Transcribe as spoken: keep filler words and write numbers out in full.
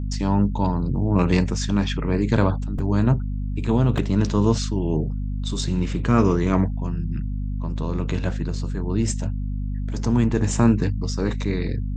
con una orientación ayurvédica era bastante buena y que bueno, que tiene todo su, su significado, digamos, con, con todo lo que es la filosofía budista. Pero está muy interesante, vos sabés que